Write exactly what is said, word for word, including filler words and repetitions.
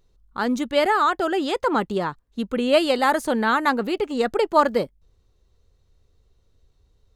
அஞ்சு பேர ஆட்டோல ஏத்த மாட்டியா? இப்படியே எல்லாரும் சொன்னா நாங்க வீட்டுக்கு எப்படி போறது?